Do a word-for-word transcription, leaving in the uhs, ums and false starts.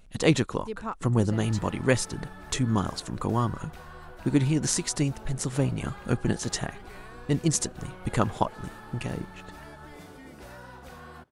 At eight o'clock, from where the main body rested, two miles from Coamo, we could hear the sixteenth Pennsylvania open its attack and instantly become hotly engaged.